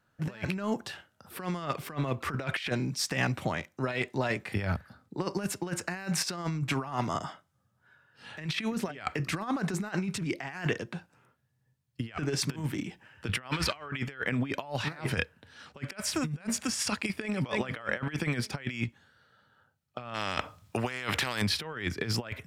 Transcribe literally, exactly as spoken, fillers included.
like, note from a from a production standpoint, right? Like, yeah, l- let's let's add some drama. And she was like, yeah. drama does not need to be added yeah, to this the, movie. The drama's already there, and we all have right. it. Like, that's the, that's the sucky thing about like our everything is tidy uh, way of telling stories is like